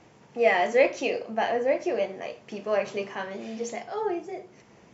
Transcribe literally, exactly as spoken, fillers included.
yeah it's very cute but it's very cute when like people actually come and just like oh is it